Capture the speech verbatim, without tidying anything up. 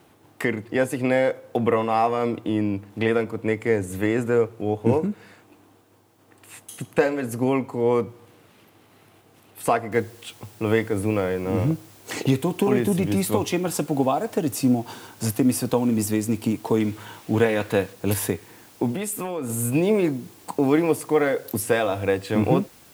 ker jaz jih ne obravnavam in gledam kot neke zvezde v oho, uh-huh. temveč zgolj kot vsakega človeka zunaj. Na uh-huh. Je to torej tudi tisto, o čemer se pogovarjate, recimo, z temi svetovnimi zvezdniki, ko jim urejate lase? V bistvu z njimi govorimo skoraj vse, lahko rečem. Uh-huh. Od